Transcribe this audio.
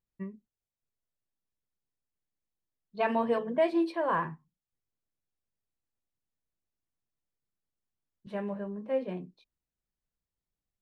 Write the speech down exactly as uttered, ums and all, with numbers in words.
Hum. Já morreu muita gente lá. Já morreu muita gente.